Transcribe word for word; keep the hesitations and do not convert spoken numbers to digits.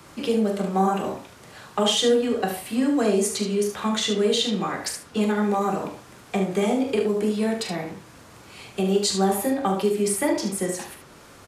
Begin with a model. I'll show you a few ways to use punctuation marks in our model, and then it will be your turn. In each lesson, I'll give you sentences